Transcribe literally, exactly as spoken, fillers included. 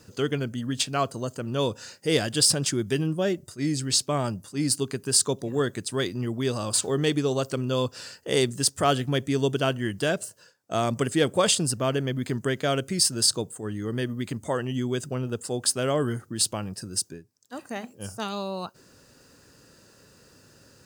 They're going to be reaching out to let them know, hey, I just sent you a bid invite. Please respond. Please look at this scope of work. It's right in your wheelhouse. Or maybe they'll let them know, hey, this project might be a little bit out of your depth. Um, but if you have questions about it, maybe we can break out a piece of the scope for you. Or maybe we can partner you with one of the folks that are re- responding to this bid. Okay. Yeah. So